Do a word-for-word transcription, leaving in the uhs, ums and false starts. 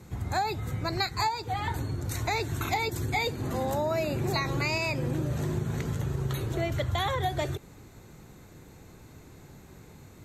ơi mình nè ơi ơi ơi ơi ôi làng men chui bịch tớ rồi